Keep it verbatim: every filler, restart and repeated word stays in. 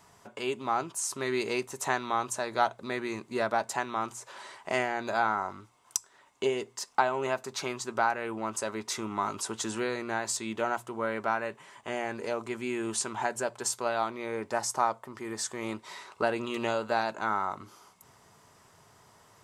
eight months, maybe eight to ten months. I got maybe yeah about ten months, and um, it I only have to change the battery once every two months, which is really nice. So you don't have to worry about it, and it'll give you some heads-up display on your desktop computer screen, letting you know that um,